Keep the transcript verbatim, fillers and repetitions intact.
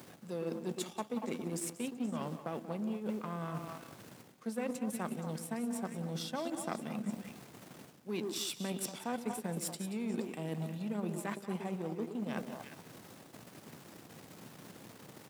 the, the topic that you were speaking of, but when you are presenting something or saying something or showing something which makes perfect sense to you and you know exactly how you're looking at it,